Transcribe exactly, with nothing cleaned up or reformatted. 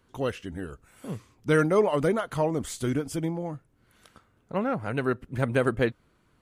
question here. Hmm. They're no, are they not calling them students anymore? I don't know. I've never, I've never paid